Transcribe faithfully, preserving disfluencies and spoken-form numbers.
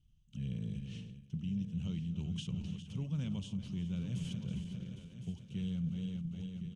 Det blir en liten höjning då också. Frågan är vad som sker därefter. Och